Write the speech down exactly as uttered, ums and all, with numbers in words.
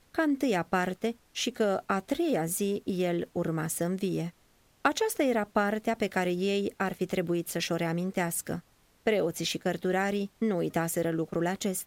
ca întâia parte și că a treia zi el urma să învie. Aceasta era partea pe care ei ar fi trebuit să-și o reamintească. Preoții și cărturarii nu uitaseră lucrul acesta.